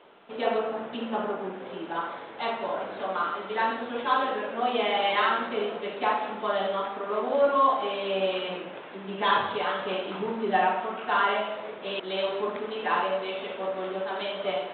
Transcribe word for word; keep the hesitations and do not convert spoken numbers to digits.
Mettiamo una spinta propulsiva. Ecco, insomma, il bilancio sociale per noi è anche rispecchiarci un po' nel nostro lavoro e indicarci anche i punti da rafforzare e le opportunità che invece orgogliosamente